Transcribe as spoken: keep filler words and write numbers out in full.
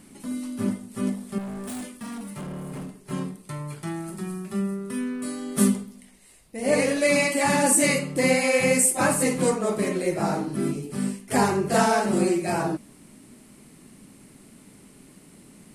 Per le casette sparse intorno per le valli cantano i galli.